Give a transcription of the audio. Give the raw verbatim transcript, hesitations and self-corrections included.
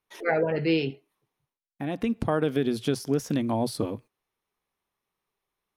where I want to be. And I think part of it is just listening also.